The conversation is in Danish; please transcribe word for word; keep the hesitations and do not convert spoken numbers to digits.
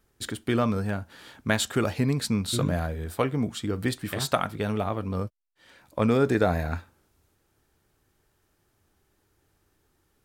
skal spillere med her. Mads Køller Henningsen, mm. som er øh, folkemusiker, vidste vi fra ja. start, vi gerne vil arbejde med. Og noget af det, der er